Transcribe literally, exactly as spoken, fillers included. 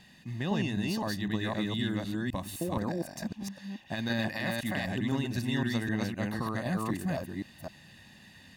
millions, arguably, of years before that. And then after you die, millions of years that are going to occur after you die.